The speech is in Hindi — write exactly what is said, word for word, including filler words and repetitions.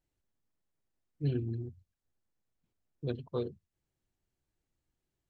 हम्म, बिल्कुल।